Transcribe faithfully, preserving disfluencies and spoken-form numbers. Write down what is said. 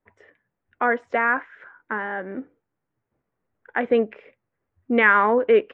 our staff. Um, I think now it